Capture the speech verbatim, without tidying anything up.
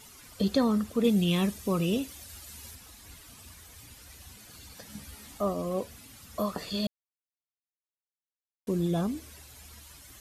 এটা অন করে নেওয়ার পরে ওকে করলাম।